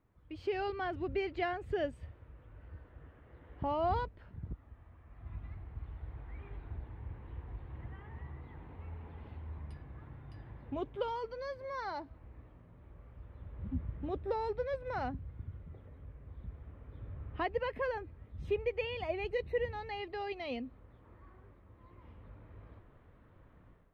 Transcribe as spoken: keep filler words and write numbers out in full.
Bir şey olmaz, bu bir cansız. Hop. Mutlu oldunuz mu? Mutlu oldunuz mu? Hadi bakalım. Şimdi değil, eve götürün onu, evde oynayın.